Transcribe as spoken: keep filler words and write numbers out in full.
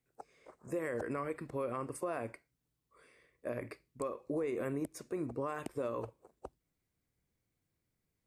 There, now I can put it on the flag. Egg. But wait, I need something black though.